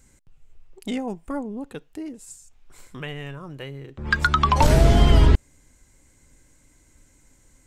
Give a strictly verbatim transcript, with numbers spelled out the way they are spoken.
Yo, bro, look at this. Man, I'm dead.